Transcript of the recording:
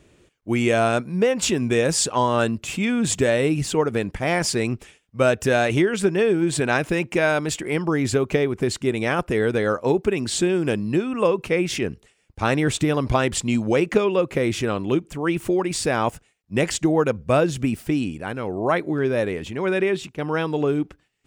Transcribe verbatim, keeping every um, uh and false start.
We uh, mentioned this on Tuesday, sort of in passing, but uh, here's the news, and I think uh, Mister Embry's okay with this getting out there. They are opening soon a new location, Pioneer Steel and Pipe's new Waco location on Loop three forty South, next door to Busby Feed. I know right where that is. You know where that is? You come around the loop,